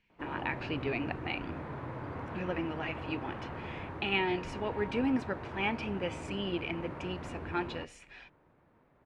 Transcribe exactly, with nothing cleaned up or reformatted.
not actually doing the thing. You're living the life you want. And so what we're doing is we're planting this seed in the deep subconscious